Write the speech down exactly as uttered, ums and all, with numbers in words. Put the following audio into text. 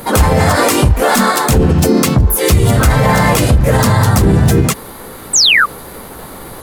Malaika, malaika.